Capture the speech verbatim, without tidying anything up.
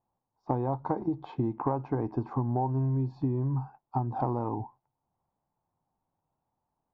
Sayaka Ichii graduated from Morning Musume and Hello!